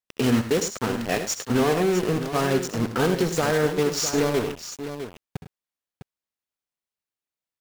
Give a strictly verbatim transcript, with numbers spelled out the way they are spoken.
In this context, normally implies an undesirable slowness.